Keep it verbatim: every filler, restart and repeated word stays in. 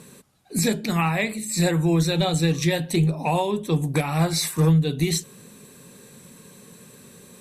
That night there was another jetting out of gas from the distance.